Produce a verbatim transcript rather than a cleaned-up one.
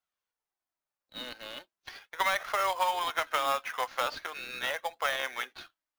Uhum. E como é que foi o rolo no campeonato? Te confesso que eu nem acompanhei muito.